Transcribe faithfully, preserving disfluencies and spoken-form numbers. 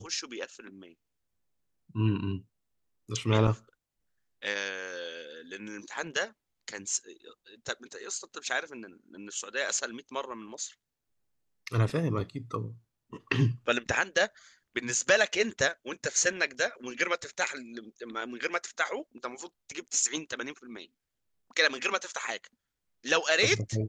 بيخش وبيقفل المية. امم ده اشمعنى؟ آه لان الامتحان ده كان س... انت انت يا اسطى، انت مش عارف ان ان السعوديه اسهل مية مره من مصر؟ انا فاهم اكيد طبعا. فالامتحان ده بالنسبه لك انت وانت في سنك ده، ومن غير ما تفتح ال- من غير ما تفتحه، انت المفروض تجيب تسعين ثمانين في المية كده من غير ما تفتح حاجه. لو قريت